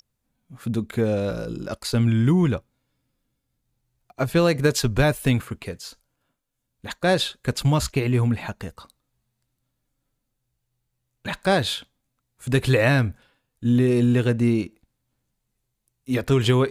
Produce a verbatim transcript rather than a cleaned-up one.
في دوك الأقسام الأولى. I feel like that's a bad thing for kids. لحقاش كتماسكي عليهم الحقيقة. لحقاش في داك العام اللي اللي غادي يعطيو الجوائز